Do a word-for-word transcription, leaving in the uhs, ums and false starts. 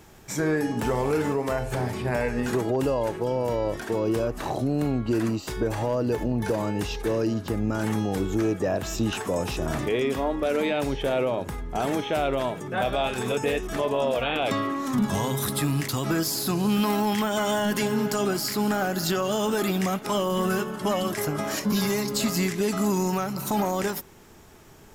جالبی رو مطرح کردی. به قول آقا باید خون گریست به حال اون دانشگاهی که من موضوع درسیش باشم. پیغام برای عمو شهرام. عمو شهرام تولدت مبارک. آخ جون تابستون اومد، این تابستون هر جا بریم من پا به پاتم. یه چیزی بگو من خماره